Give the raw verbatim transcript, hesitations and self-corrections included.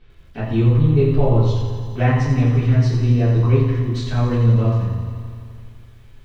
At the opening they paused, glancing apprehensively at the great roots towering above them.